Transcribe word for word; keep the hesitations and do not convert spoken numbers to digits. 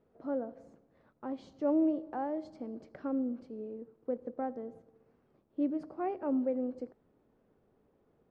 Apollos, I strongly urged him to come to you with the brothers. He was quite unwilling to